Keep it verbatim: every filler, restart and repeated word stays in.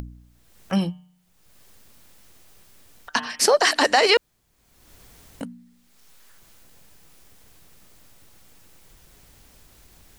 うん。あ、そうだ、あ、大丈夫。